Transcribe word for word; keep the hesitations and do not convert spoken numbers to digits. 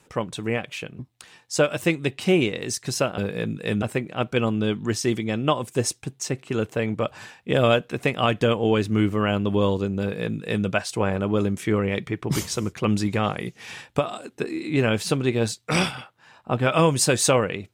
prompt a reaction. So I think the key is, because I, in, in, I think I've been on the receiving end, not of this particular thing, but you know, I, I think I don't always move around the world in the in, in the best way, and I will infuriate people because I'm a clumsy guy. But you know, if somebody goes, I'll go, oh, I'm so sorry.